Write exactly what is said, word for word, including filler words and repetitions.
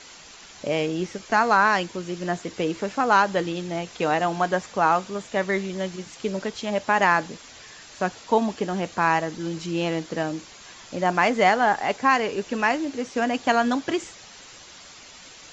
É, isso tá lá, inclusive na C P I foi falado ali, né, que era uma das cláusulas que a Virgínia disse que nunca tinha reparado. Só que como que não repara do dinheiro entrando? Ainda mais ela, é, cara, o que mais me impressiona é que ela não precisa